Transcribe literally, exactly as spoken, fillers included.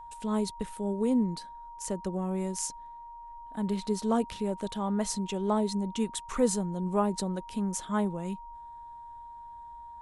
flies before wind, said the warriors, and it is likelier that our messenger lies in the Duke's prison than rides on the King's highway.